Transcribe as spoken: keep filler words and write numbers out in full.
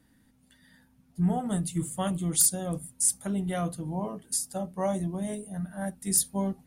The moment you find yourself spelling out a word, stop right away and add this word